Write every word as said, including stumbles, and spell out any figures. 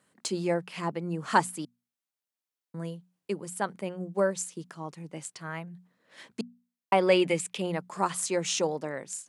To your cabin, you hussy. It was something worse he called her this time. I lay this cane across your shoulders.